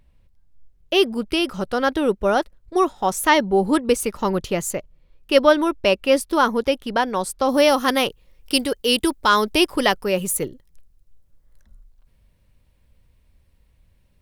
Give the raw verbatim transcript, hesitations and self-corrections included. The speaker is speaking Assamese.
এই গোটেই ঘটনাটোৰ ওপৰত মোৰ সঁচাই বহুত বেছি খং উঠি আছে। কেৱল মোৰ পেকেজটো আহোঁতে কিবা নষ্ট হৈয়ে অহা নাই কিন্তু এইটো পাওঁতেই খোলাকৈ আহিছিল!